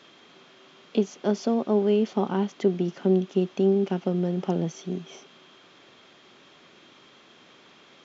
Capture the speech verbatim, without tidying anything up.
it's also a way for us to be communicating government policies